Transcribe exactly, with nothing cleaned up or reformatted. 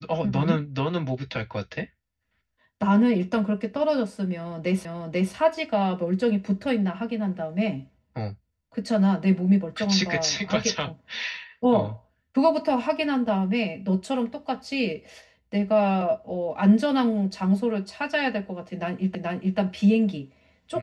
어, 음. 너는, 너는 뭐부터 할 것 같아? 나는 일단 그렇게 떨어졌으면 내, 내 사지가 멀쩡히 붙어 있나 확인한 다음에, 어, 그렇잖아. 내 몸이 그치, 멀쩡한가 그치, 확인, 맞아. 어, 어, 어, 그거부터 확인한 다음에 너처럼 똑같이 내가 어, 안전한 장소를 찾아야 될 것 같아. 난 일단, 난 일단 비행기.